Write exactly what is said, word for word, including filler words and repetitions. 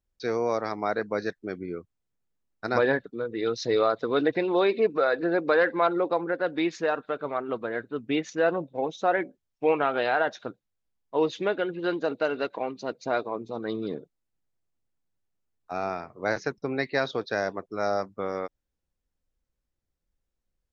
से हो और हमारे बजट में भी हो, है ना। बजट में भी हो, सही बात है वो, लेकिन वो ही कि ब- जैसे बजट मान लो कम रहता है, बीस हजार रुपये का मान लो बजट, तो बीस हजार में बहुत सारे फोन आ गए यार आजकल, और उसमें कंफ्यूजन चलता रहता है कौन सा अच्छा है कौन सा नहीं है। हाँ, वैसे तुमने क्या सोचा है, मतलब